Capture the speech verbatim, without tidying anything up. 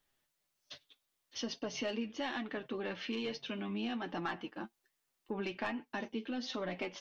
S'especialitza en cartografia i astronomia matemàtica, publicant articles sobre aquests